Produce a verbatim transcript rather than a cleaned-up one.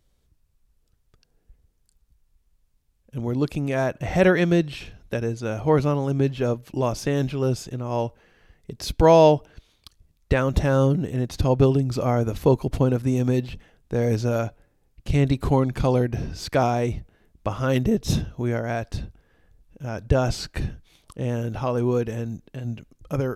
And we're looking at a header image that is a horizontal image of Los Angeles in all its sprawl. Downtown and its tall buildings are the focal point of the image. There is a candy corn colored sky behind it. We are at uh, dusk, and Hollywood and, and other